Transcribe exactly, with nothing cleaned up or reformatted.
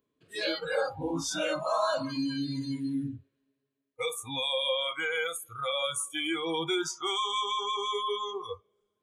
Где пребушевали. О славе страстью дышу,